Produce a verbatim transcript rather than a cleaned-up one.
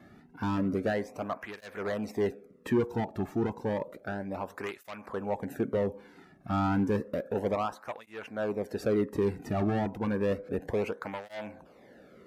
and the guys turn up here every Wednesday, two o'clock till four o'clock, and they have great fun playing walking football. And uh, over the last couple of years now, they've decided to, to award one of the, the players that come along